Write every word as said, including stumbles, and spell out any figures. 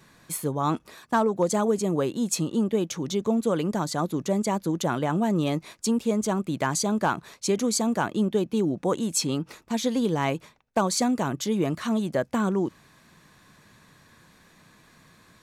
死亡。大陆国家卫健委疫情应对处置工作领导小组专家组长梁万年今天将抵达香港，协助香港应对第五波疫情。他是历来到香港支援抗疫的大陆